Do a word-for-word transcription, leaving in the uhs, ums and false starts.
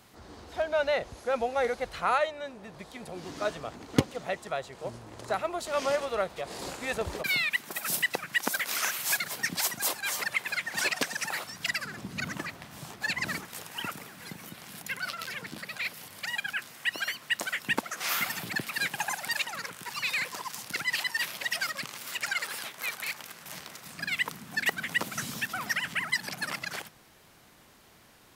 털면에 그냥 뭔가 이렇게 닿아 있는 느낌 정도까지만 이렇게 밟지 마시고. 자, 한 번씩 한번 해보도록 할게요. 위에서부터.